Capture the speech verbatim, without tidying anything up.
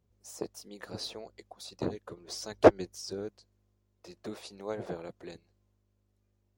Cette immigration est considérée comme le cinquième exode des Dauphinois vers la plaine.